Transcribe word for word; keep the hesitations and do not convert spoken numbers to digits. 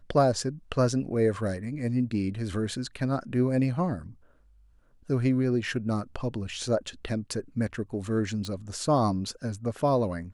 placid, pleasant way of writing, and indeed his verses cannot do any harm, though he really should not publish such attempts at metrical versions of the Psalms as the following.